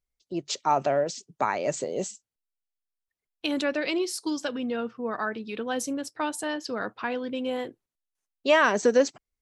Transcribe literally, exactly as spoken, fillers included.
each other's biases. And are there any schools that we know of who are already utilizing this process or are piloting it? Yeah, so this